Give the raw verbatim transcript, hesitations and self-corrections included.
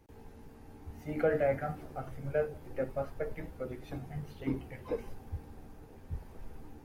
Seagull diagrams are similar with a perspective projection and straight edges.